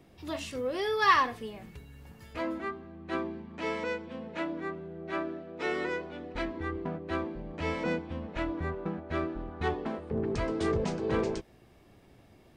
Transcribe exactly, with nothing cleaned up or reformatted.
the shrew out of here.